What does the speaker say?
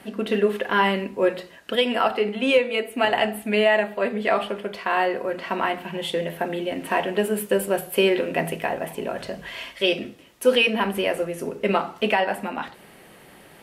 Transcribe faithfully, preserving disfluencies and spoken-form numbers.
die gute Luft ein und bringen auch den Liam jetzt mal ans Meer. Da freue ich mich auch schon total und haben einfach eine schöne Familienzeit. Und das ist das, was zählt und ganz egal, was die Leute reden. Zu reden haben sie ja sowieso immer, egal was man macht.